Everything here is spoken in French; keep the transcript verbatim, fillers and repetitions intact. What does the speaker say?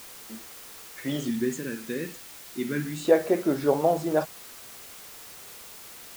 Puis il baissa la tête et balbutia quelques jurements inarticulés.